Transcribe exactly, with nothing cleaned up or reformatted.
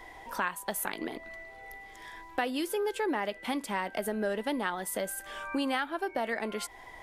class assignment. By using the dramatic pentad as a mode of analysis, we now have a better understanding